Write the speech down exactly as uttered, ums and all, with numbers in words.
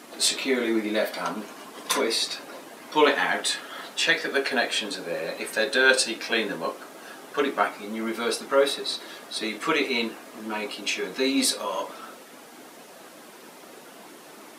securely with your left hand, twist, pull it out, check that the connections are there. If they're dirty, clean them up, put it back in, you reverse the process. So you put it in, making sure these are